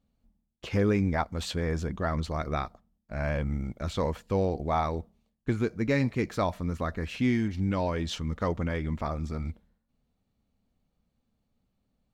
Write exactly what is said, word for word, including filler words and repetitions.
killing atmospheres at grounds like that. Um, I sort of thought, wow, because the, the game kicks off and there's like a huge noise from the Copenhagen fans, and